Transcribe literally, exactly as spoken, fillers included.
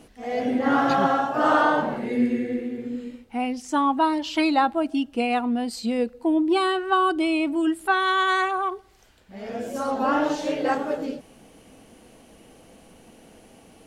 Elle n'a pas bu. Elle s'en va chez l'apothicaire, monsieur, combien vendez-vous le phare? Elle s'en va chez l'apothicaire.